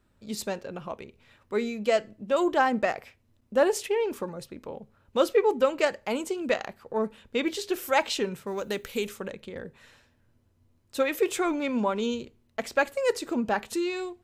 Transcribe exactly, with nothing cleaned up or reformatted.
you spent in a hobby, where you get no dime back. That is streaming for most people. Most people don't get anything back, or maybe just a fraction for what they paid for that gear. So if you're throwing in money, expecting it to come back to you,